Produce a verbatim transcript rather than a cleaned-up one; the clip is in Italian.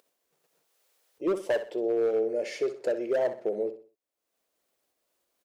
Io ho fatto una scelta di campo molto